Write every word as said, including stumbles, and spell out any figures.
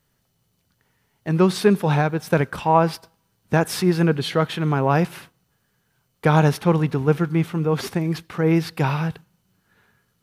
And those sinful habits that had caused that season of destruction in my life, God has totally delivered me from those things. Praise God.